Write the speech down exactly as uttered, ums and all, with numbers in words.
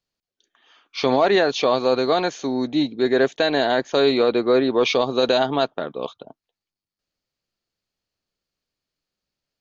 شماری از شاهزادگان سعودی به گرفتن عکس‌های یادگاری با شاهزاده احمد پرداختند.